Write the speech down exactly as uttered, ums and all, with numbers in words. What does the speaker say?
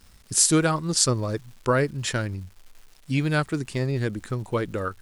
It stood out in the sunlight, bright and shining, even after the canyon had become quite dark.